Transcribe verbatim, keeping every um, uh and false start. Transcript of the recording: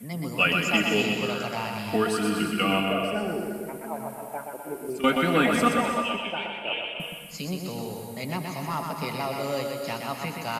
Like people, horses, or dogs. So I feel like something. สิงโตได้นำเข้ามาประเทศเราเลยจากแอฟริกา